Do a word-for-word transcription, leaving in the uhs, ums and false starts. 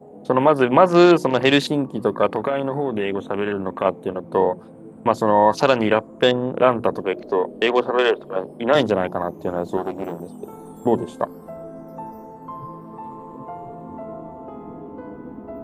そのまず、まず、そのヘルシンキとか都会の方で英語喋れるのかっていうのと、まあその、さらにラッペンランタとか行くと、英語喋れる人がいないんじゃないかなっていうのは予想できるんですけど、どうでした？